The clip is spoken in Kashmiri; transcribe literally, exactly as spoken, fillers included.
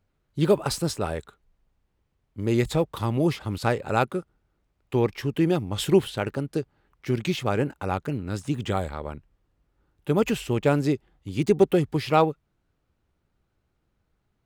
یہ گو اسنس لایق۔ مےٚ یژھاو خاموش ہمسایہ علاقہٕ، تورٕ چھو تُہۍ مےٚ مصروف سڑکن تہٕ چرگش والین علاقن نزدیک جاے ہاوان۔ تُہۍ ما چھِوٕ سونچان ز یہ تہِ بہٕ تۄہہ پشرٲوٕ؟